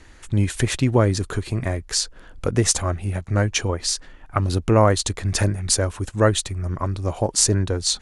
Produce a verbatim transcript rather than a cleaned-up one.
knew fifty ways of cooking eggs, but this time he had no choice, and was obliged to content himself with roasting them under the hot cinders.